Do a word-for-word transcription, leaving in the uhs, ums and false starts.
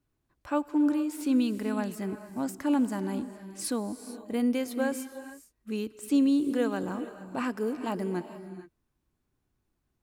फावखुंग्रि सिमी ग्रेवालजों ह'स्ट खालामजानाय श' रेन्डेजवास विथ सिमी ग्रेवालआव बाहागो लादोंमोन।